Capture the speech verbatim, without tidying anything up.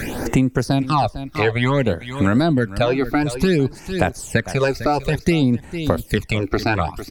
fifteen percent off every order. And remember, tell your friends too, that's Sexy Lifestyle fifteen for fifteen percent off.